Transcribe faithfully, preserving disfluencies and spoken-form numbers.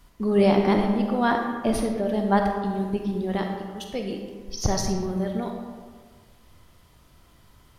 Gure akademikoa ez etorren bat inondik inora ikuspegi sasi moderno